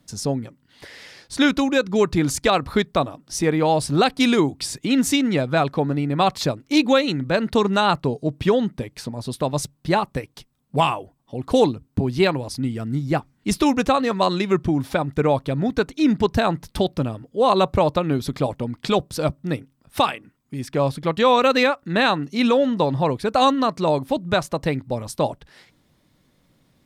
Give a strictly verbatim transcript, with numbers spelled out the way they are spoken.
säsongen. Slutordet går till skarpskyttarna. Serie A's Lucky Lukes, Insigne välkommen in i matchen. Higuain, Bentornato och Piontek, som alltså stavas Piatek. Wow, håll koll på Genoas nya nia. I Storbritannien vann Liverpool femte raka mot ett impotent Tottenham och alla pratar nu såklart om Klopps öppning. Fine, vi ska såklart göra det, men i London har också ett annat lag fått bästa tänkbara start.